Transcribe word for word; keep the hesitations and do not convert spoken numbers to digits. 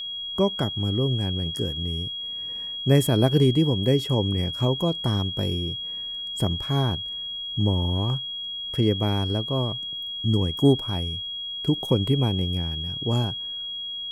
ก็กลับมาร่วมงานวันเกิดนี้ในสารคดีที่ผมได้ชมเนี่ยเขาก็ตามไปสัมภาษณ์หมอพยาบาลแล้วก็หน่วยกู้ภัยทุกคนที่มาในงานนะว่า